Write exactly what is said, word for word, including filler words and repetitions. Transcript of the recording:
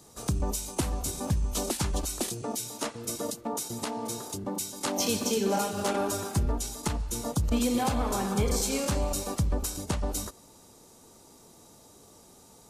Titi lover, do you know how I miss you?